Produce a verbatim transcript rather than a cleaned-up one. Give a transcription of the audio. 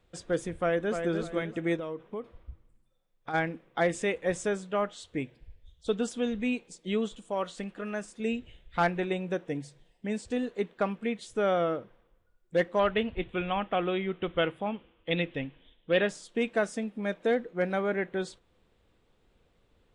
specify this. This is going to be the output, and I say ss.speak. So this will be used for synchronously handling the things. Means still it completes the recording, it will not allow you to perform anything. Whereas speak async method, whenever it is